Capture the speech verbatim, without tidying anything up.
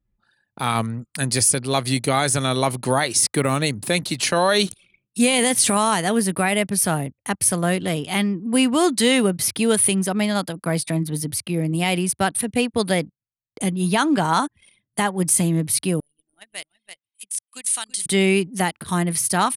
um, and just said, love you guys, and I love Grace. Good on him. Thank you, Troy. Yeah, that's right. That was a great episode. Absolutely. And we will do obscure things. I mean, not that Grace Jones was obscure in the eighties, but for people that are younger, that would seem obscure. But, but it's good fun to do that kind of stuff.